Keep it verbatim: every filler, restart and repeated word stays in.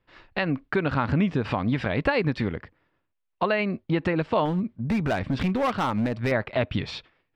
En kunnen gaan genieten van je vrije tijd natuurlijk. Alleen je telefoon, die blijft misschien doorgaan met werkappjes.